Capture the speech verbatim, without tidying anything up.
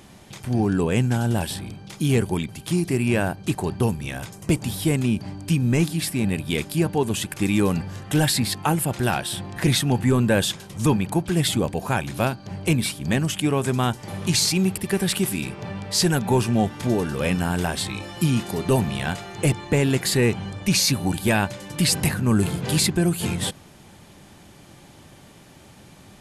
που ολοένα αλλάζει. Η εργοληπτική εταιρεία Οικοντόμια πετυχαίνει τη μέγιστη ενεργειακή απόδοση κτηρίων κλάσης Α πλας, χρησιμοποιώντας δομικό πλαίσιο από χάλιβα, ενισχυμένο σκυρόδεμα ή σύμμικτη κατασκευή. Σε έναν κόσμο που ολοένα αλλάζει, η Οικοντόμια επέλεξε τη σιγουριά της τεχνολογικής υπεροχής.